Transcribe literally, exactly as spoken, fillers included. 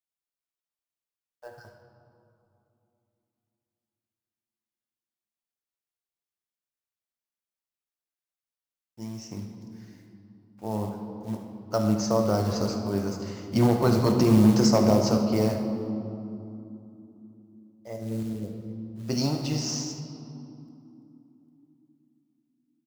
Sim, sim. Pô, dá muito saudade dessas coisas. E uma coisa que eu tenho muita saudade, sabe o que é? É brindes.